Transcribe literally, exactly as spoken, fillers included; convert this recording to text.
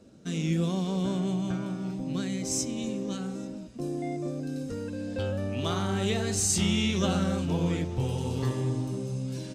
Мое, моя сила, моя сила, мой Бог.